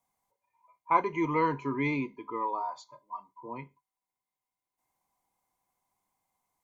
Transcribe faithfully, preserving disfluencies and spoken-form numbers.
"How did you learn to read?" the girl asked at one point.